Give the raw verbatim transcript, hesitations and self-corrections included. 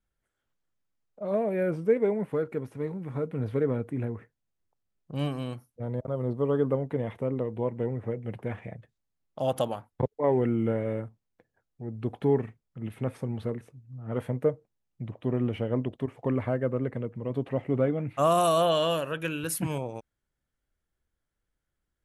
اه يعني زي بيومي فؤاد كده، بس بيومي فؤاد بالنسبه لي بقى تقيل قوي. امم. يعني انا بالنسبه لي الراجل ده ممكن يحتل ادوار بيومي فؤاد مرتاح يعني. اه طبعا. هو وال... والدكتور اللي في نفس المسلسل، عارف انت، الدكتور اللي شغال دكتور في كل حاجه، ده اللي كانت مراته تروح له دايما. اه اه اه الراجل اللي اسمه